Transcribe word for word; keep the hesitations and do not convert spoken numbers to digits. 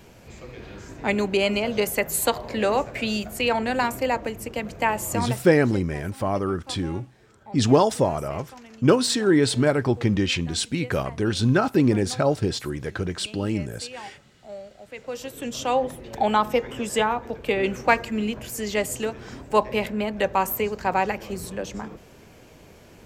un O B N L de cette sorte-là. Puis, tu sais, on a lancé la politique habitation. He's a family man, father of two. He's well thought of. No serious medical condition to speak of. There's nothing in his health history that could explain this. On fait pas juste une chose, on en fait plusieurs pour qu'une fois accumulés tous ces gestes-là, va permettre de passer au travers de la crise du logement.